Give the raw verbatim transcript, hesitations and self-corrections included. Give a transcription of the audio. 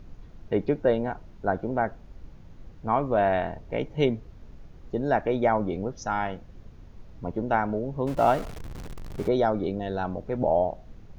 Thì trước tiên á, là chúng ta nói về cái theme, chính là cái giao diện website mà chúng ta muốn hướng tới. Thì cái giao diện này là một cái bộ